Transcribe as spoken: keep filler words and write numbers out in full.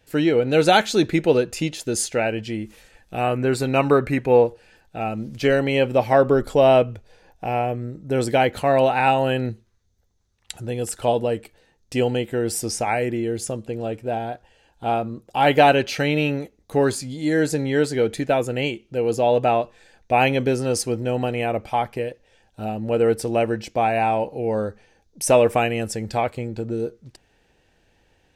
for you. And there's actually people that teach this strategy. Um, there's a number of people, um, Jeremy of the Harbor Club. Um, there's a guy, Carl Allen. I think it's called like Dealmakers Society or something like that. Um, I got a training course years and years ago, two thousand eight, that was all about buying a business with no money out of pocket, um, whether it's a leveraged buyout or seller financing, talking to the